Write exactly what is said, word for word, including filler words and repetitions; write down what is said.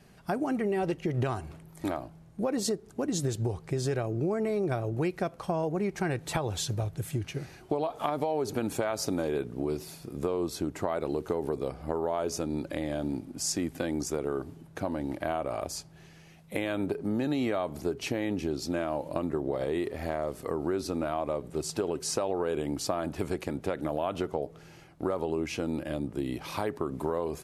I wonder now that you're done. No. What is it? What is this book? Is it a warning, a wake-up call? What are you trying to tell us about the future? Well, I've always been fascinated with those who try to look over the horizon and see things that are coming at us. And many of the changes now underway have arisen out of the still accelerating scientific and technological revolution and the hyper-growth